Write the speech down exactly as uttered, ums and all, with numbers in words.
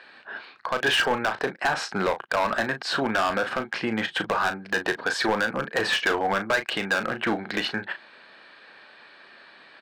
konnte schon nach dem ersten Lockdown eine Zunahme von klinisch zu behandelnden Depressionen und Essstörungen bei Kindern und Jugendlichen